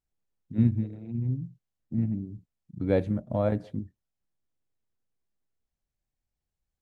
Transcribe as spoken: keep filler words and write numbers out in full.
Uhum. Uhum. Lugar de... Ótimo.